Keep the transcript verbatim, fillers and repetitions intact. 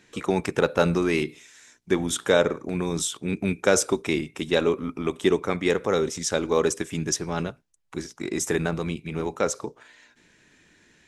y como que tratando de, de buscar unos, un, un casco que, que ya lo, lo quiero cambiar para ver si salgo ahora este fin de semana, pues estrenando mi, mi nuevo casco.